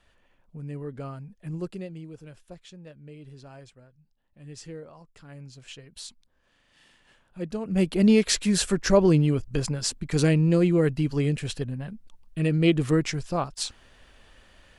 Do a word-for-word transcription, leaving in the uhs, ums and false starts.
when they were gone, and looking at me with an affection that made his eyes red, and his hair all kinds of shapes. I don't make any excuse for troubling you with business, because I know you are deeply interested in it, and it may divert your thoughts.